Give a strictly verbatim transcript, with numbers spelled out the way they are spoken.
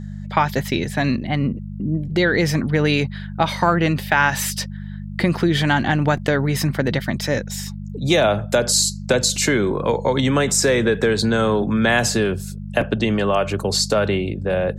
hypotheses, and, and there isn't really a hard and fast conclusion on, on what the reason for the difference is. Yeah, that's that's true. Or, or you might say that there's no massive epidemiological study that